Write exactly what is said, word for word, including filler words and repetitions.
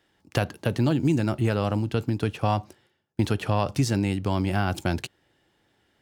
Tehát, tehát nagy, minden jel arra mutat, mint hogyha, mint hogyha tizennégyben, ami átment